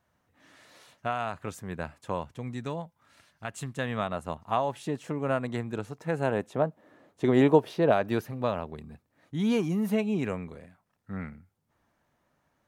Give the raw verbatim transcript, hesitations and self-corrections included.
아, 그렇습니다. 저 쫑디도 아침잠이 많아서 아홉 시에 출근하는 게 힘들어서 퇴사를 했지만 지금 일곱 시에 라디오 생방을 하고 있는. 이게 인생이 이런 거예요. 음.